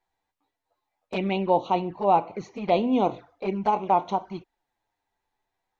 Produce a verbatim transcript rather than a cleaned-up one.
Hemengo jainkoak ez dira inor endarlatsatik.